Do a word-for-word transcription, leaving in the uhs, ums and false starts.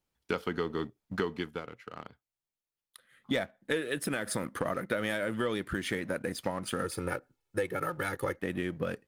definitely go go go give that a try. Yeah, it, it's an excellent product. I mean, I really appreciate that they sponsor us and that they got our back like they do. But